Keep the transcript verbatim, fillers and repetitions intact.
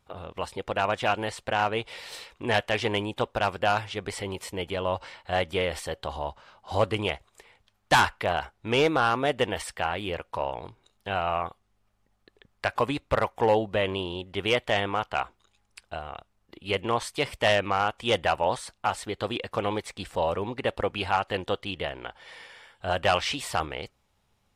vlastně podávat žádné zprávy, takže není to pravda, že by se nic nedělo, děje se toho hodně. Tak, my máme dneska, Jirko, takový prokloubený dvě témata. Jedno z těch témat je Davos a Světový ekonomický fórum, kde probíhá tento týden další summit.